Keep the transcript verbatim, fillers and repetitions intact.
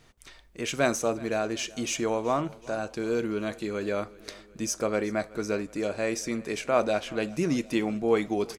És Vance admirális is jól van, tehát ő örül neki, hogy a Discovery megközelíti a helyszínt, és ráadásul egy dilítium bolygót